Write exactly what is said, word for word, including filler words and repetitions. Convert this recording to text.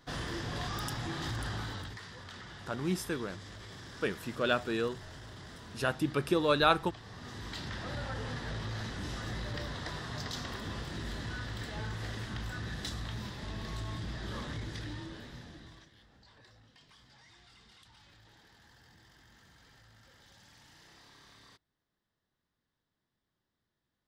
Está no Instagram. Bem, eu fico a olhar para ele. Já tipo aquele olhar como...